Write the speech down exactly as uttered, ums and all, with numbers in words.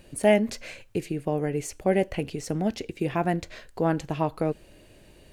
Sent. If you've already supported, thank you so much. If you haven't, go on to the Hot Girl